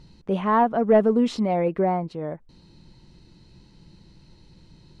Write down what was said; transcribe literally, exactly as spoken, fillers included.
They have a revolutionary grandeur.